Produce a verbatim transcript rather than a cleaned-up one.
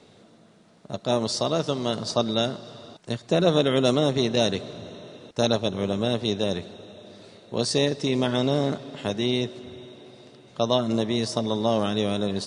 أقام الصلاة ثم صلى. اختلف العلماء في ذلك اختلف العلماء في ذلك وسيأتي معنا حديث قضاء النبي صلى الله عليه وآله وسلم